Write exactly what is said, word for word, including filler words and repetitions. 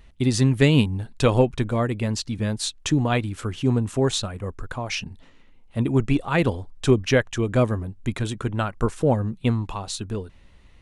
It is in vain to hope to guard against events too mighty for human foresight or precaution, and it would be idle to object to a government because it could not perform impossibility.